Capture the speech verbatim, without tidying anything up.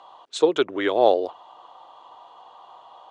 So did we all.